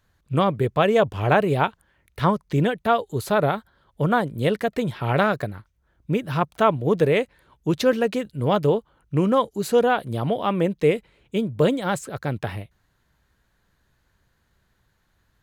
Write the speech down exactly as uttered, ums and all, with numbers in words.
ᱱᱚᱶᱟ ᱵᱮᱯᱟᱨᱤᱭᱟᱹ ᱵᱷᱟᱲᱟ ᱨᱮᱭᱟᱜ ᱴᱷᱟᱶ ᱛᱤᱱᱟᱹᱜ ᱴᱟ ᱩᱥᱟᱹᱨᱟ ᱚᱱᱟ ᱧᱮᱞ ᱠᱟᱛᱮᱧ ᱦᱟᱦᱟᱲᱟ ᱟᱠᱟᱱᱟ ᱾ ᱢᱤᱫ ᱦᱟᱯᱛᱟ ᱢᱩᱫᱽᱨᱮ ᱩᱪᱟᱹᱲ ᱞᱟᱹᱜᱤᱫ ᱱᱚᱶᱟ ᱫᱚ ᱱᱩᱱᱟᱹᱜ ᱩᱥᱟᱹᱨᱟ ᱧᱟᱢᱚᱜᱼᱟ ᱢᱮᱱᱛᱮ ᱤᱧ ᱵᱟᱹᱧ ᱟᱸᱥ ᱟᱠᱟᱱ ᱛᱟᱦᱮᱸ ᱾